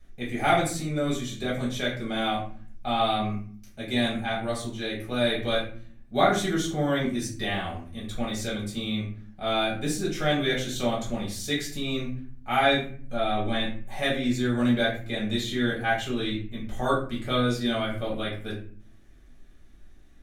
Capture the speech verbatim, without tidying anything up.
If you haven't seen those, you should definitely check them out. Um, again, at Russell J. Clay. But wide receiver scoring is down in twenty seventeen. Uh, this is a trend we actually saw in twenty sixteen. I uh, went heavy zero running back again this year, actually in part because, you know, I felt like the